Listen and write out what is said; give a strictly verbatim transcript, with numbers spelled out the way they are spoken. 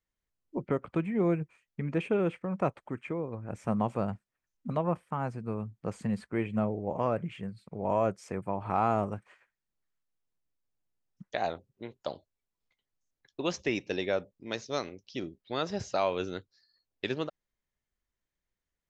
Pô, pior que eu tô de olho. E me deixa eu te perguntar, tu curtiu essa nova, a nova fase do, do Assassin's Creed, né? O Origins, o Odyssey, o Valhalla? Cara, então. Eu gostei, tá ligado? Mas, mano, aquilo, com as ressalvas, né? Eles mudaram